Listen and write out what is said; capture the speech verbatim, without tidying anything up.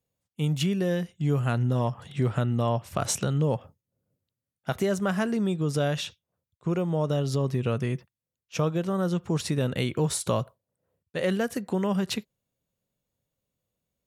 انجیل یوحنا یوحنا فصل نه. وقتی از محلی میگذشت کور مادرزادی را دید. شاگردان از او پرسیدند ای استاد به علت گناه چه